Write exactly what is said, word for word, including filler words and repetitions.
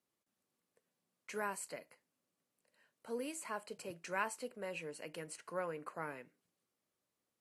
Drastic. Police have to take drastic measures against growing crime.